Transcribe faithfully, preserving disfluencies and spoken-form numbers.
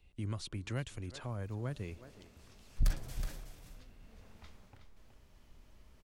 You must be dreadfully tired already.